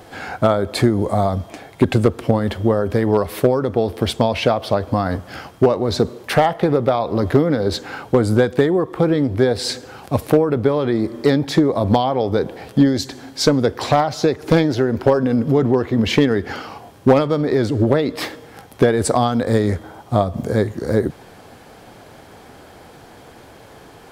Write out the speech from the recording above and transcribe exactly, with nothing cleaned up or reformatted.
uh, to uh, get to the point where they were affordable for small shops like mine. What was attractive about Lagunas was that they were putting this affordability into a model that used some of the classic things that are important in woodworking machinery. One of them is weight, that it's on a, uh, a, a